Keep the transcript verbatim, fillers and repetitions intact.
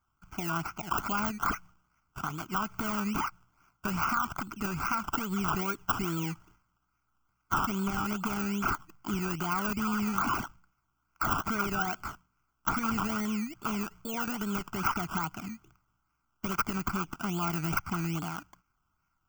pull off all flags, climate lockdowns. They have to, they have to resort to shenanigans, illegalities, straight up treason in order to make this stuff happen. But it's going to take a lot of us pointing it out.